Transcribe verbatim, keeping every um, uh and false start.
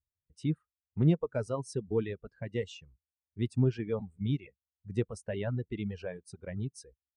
Тиф мне показался более подходящим, ведь мы живем в мире, где постоянно перемежаются границы,